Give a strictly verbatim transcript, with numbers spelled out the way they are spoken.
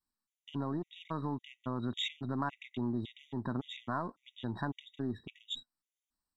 analitza els resultats de les accions de màrqueting digital internacional mitjançant estadístiques.